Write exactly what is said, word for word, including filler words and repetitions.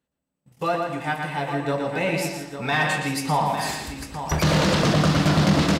But you have to have your double bass match these toms.